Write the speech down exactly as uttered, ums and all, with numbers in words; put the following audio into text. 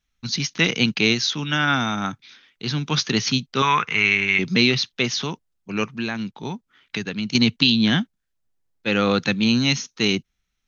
Consiste en que es una, es un postrecito eh, medio espeso, color blanco, que también tiene piña, pero también este